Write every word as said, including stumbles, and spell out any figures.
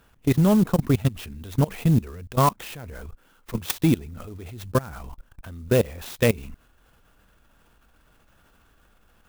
His non-comprehension does not hinder a dark shadow from stealing over his brow, and there staying.